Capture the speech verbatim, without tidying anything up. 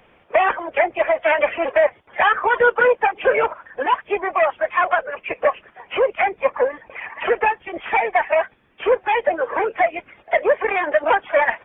واخ ممكن تخلص عن خير أخذوا بيتا شيوخ لختي بباص بتحوق بالكتوف شو كنت يقول شو دانسين سيدة شو بيتا نخون تايد يفري عند الواتساب